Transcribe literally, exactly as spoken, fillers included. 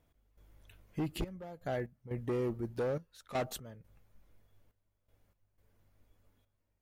He came back at midday with the Scotsman.